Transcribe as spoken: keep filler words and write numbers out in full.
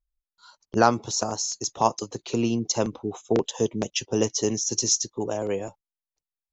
Lampasas is part of the Killeen-Temple-Fort Hood Metropolitan Statistical Area.